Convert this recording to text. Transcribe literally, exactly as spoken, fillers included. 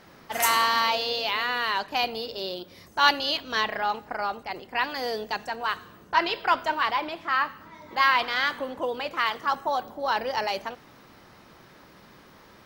ไรอ่าแค่นี้เองตอนนี้มาร้องพร้อมกันอีกครั้งหนึ่งกับจังหวะตอนนี้ปรบจังหวะได้ไหมคะได้นะคุณครูไม่ทานข้าวโพดคั่วหรืออะไรทั้ง